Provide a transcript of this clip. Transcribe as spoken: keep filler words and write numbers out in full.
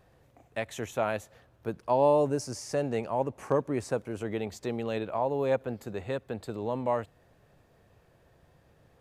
exercise, but all this is sending, all the proprioceptors are getting stimulated all the way up into the hip and to the lumbar.